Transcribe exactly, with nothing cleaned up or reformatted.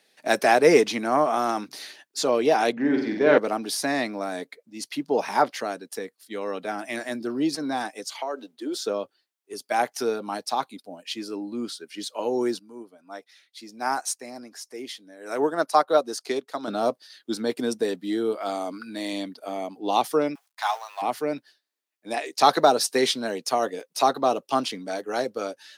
at that age, you know? Um, so yeah, I agree with you there, but I'm just saying, like, these people have tried to take Fiora down. And, and the reason that it's hard to do so is back to my talking point. She's elusive. She's always moving. Like, she's not standing stationary. Like, we're going to talk about this kid coming up who's making his debut, um, named um, Loughran, Colin Loughran. And that, talk about a stationary target. Talk about a punching bag, right? But